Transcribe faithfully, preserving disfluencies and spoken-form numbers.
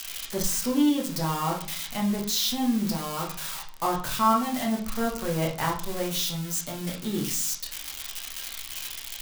The sleeve dog and the chin dog are common and appropriate appellations in the East.